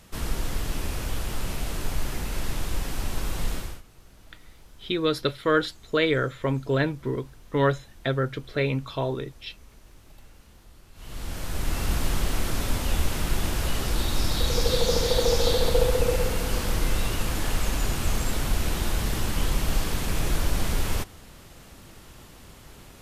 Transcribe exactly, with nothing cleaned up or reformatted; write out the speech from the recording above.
He was the first player from Glenbrook North ever to play in college.